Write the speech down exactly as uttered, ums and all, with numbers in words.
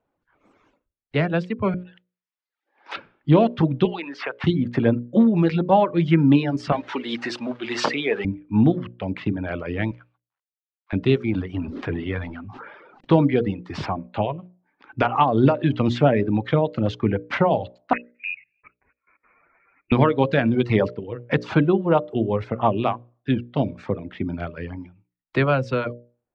Ja, lad oss lige prøve. Jag tog då initiativ till en omedelbar och gemensam politisk mobilisering mot de kriminella gängen. Men det ville inte regeringen. De bjöd in till samtal där alla utom Sverigedemokraterna skulle prata. Nu har det gått ännu ett helt år. Ett förlorat år för alla utom för de kriminella gängen. Det var alltså